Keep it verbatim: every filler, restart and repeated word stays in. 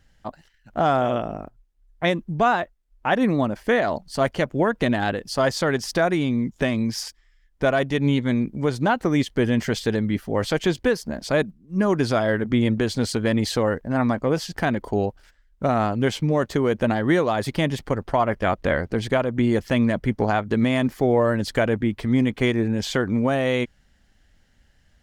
Uh, and but I didn't want to fail, so I kept working at it. So I started studying things that I didn't even, was not the least bit interested in before, such as business. I had no desire to be in business of any sort. And then I'm like, well, this is kind of cool. Uh, there's more to it than I realized. You can't just put a product out there. There's got to be a thing that people have demand for, and it's got to be communicated in a certain way.